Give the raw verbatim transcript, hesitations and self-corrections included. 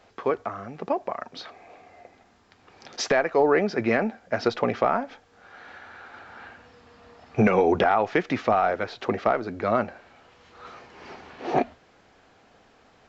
put on the pump arms. Static O-rings, again, S S twenty-five. No, Dow fifty-five. S S twenty-five is a gun.